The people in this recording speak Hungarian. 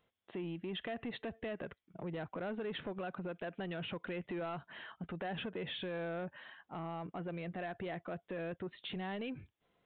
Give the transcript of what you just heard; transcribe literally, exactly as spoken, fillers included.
cé i vizsgát is tettél, tehát ugye akkor azzal is foglalkozott, tehát nagyon sokrétű a, a tudásod, és a, az, amilyen terápiákat tudsz csinálni.